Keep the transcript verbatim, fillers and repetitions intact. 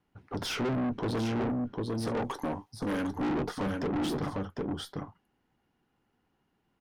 Patrzyłem poza nim, poza za okno, za miałem otwarte usta, otwarte usta.